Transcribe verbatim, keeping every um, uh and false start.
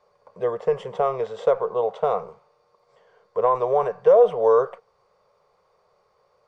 the retention tongue is a separate little tongue. But on the one it does work,